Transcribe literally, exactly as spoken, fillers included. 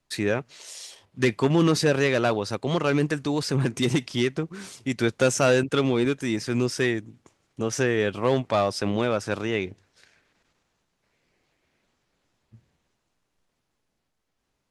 curiosidad de cómo no se riega el agua, o sea, cómo realmente el tubo se mantiene quieto y tú estás adentro moviéndote y eso no se, no se rompa o se mueva, se riegue.